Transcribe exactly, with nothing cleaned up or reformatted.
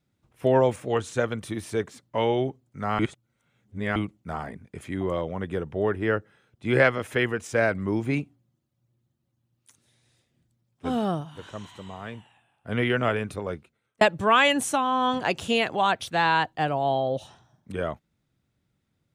four oh four, seven two six, oh nine nine. If you uh, want to get aboard here. Do you have a favorite sad movie that, oh. that comes to mind? I know you're not into like that Brian song. I can't watch that at all. Yeah.